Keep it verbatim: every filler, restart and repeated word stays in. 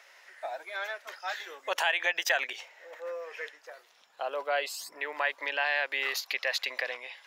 वो थारी गड्डी चल गई। हेलो गाइस, न्यू माइक मिला है, अभी इसकी टेस्टिंग करेंगे।